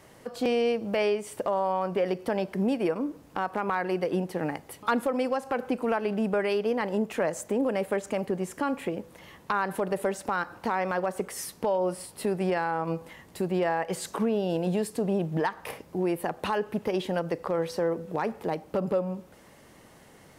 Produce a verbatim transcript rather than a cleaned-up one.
Based on the electronic medium, uh, primarily the internet. And for me it was particularly liberating and interesting when I first came to this country. And for the first time I was exposed to the, um, to the uh, screen. It used to be black with a palpitation of the cursor, white, like pum pum.